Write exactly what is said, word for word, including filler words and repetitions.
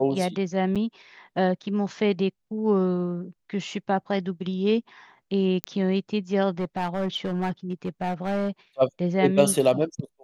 Il y a aussi. des amis euh, qui m'ont fait des coups euh, que je suis pas prête d'oublier et qui ont été dire des paroles sur moi qui n'étaient pas vraies. Ah, Des et ben, amis c'est la qui... même chose.